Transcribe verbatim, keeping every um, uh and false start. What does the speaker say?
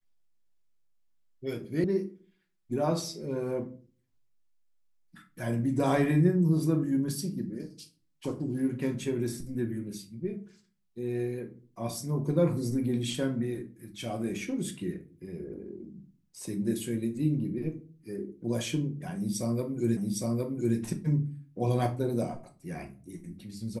Evet, veri biraz e, yani bir dairenin hızla büyümesi gibi, çapı büyürken çevresinin de büyümesi gibi e, aslında o kadar hızlı gelişen bir çağda yaşıyoruz ki e, senin de söylediğin gibi e, ulaşım yani insanların, öğret insanların üretim olanakları da arttı. Yani diyelim ki bizim